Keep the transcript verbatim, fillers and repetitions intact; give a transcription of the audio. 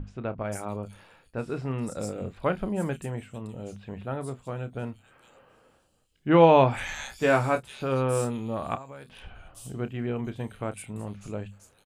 Gäste dabei habe. Das ist ein äh, Freund von mir, mit dem ich schon äh, ziemlich lange befreundet bin. Ja, der hat äh, eine Arbeit, über die wir ein bisschen quatschen und vielleicht